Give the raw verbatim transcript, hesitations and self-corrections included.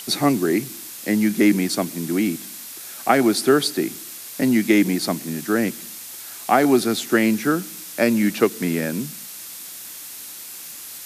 was hungry, and you gave me something to eat. I was thirsty, and you gave me something to drink. I was a stranger, and you took me in.